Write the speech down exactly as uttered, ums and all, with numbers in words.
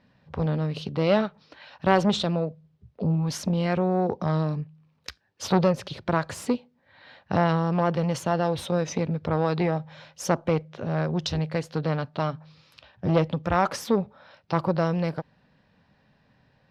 puno novih ideja. Razmišljamo u, u smjeru uh, studentskih praksi. Uh, Mladen je sada u svojoj firmi provodio sa pet uh, učenika i studenata ljetnu praksu, tako da neka